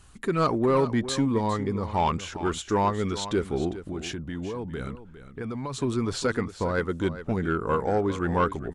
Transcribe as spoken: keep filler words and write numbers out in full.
It cannot well be too long in the haunch or strong in the stifle, which should be well bent, and the muscles in the second thigh of a good pointer are always remarkable.